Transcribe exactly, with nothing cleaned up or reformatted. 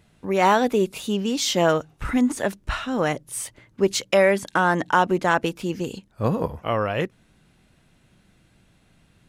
reality T V show Prince of Poets, which airs on Abu Dhabi T V. Oh. All right.